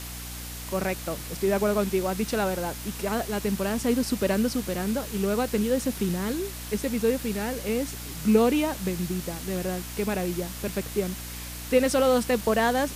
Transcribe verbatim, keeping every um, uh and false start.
Correcto, estoy de acuerdo contigo, has dicho la verdad. Y que la temporada se ha ido superando, superando, y luego ha tenido ese final, ese episodio final es gloria bendita, de verdad, qué maravilla, perfección. Tiene solo dos temporadas